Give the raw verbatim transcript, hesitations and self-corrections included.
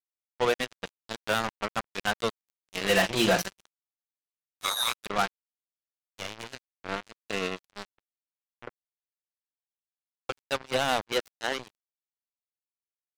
jóvenes empezaron a jugar campeonatos de las ligas. Y ahí es realmente voy a, voy a tener